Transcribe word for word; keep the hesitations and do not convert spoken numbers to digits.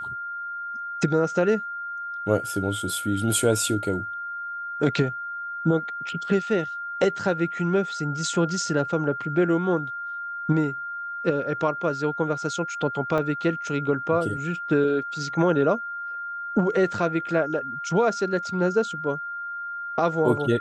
T'es bien installé? Ouais, c'est bon, je suis, je me suis assis au cas où. Ok. Donc, tu préfères être avec une meuf, c'est une dix sur dix, c'est la femme la plus belle au monde, mais euh, elle parle pas, zéro conversation, tu t'entends pas avec elle, tu rigoles pas, Ok. juste euh, physiquement elle est là. Ou être avec la, la- Tu vois, c'est de la team Nasdaq ou pas? Avant, Ok. avant.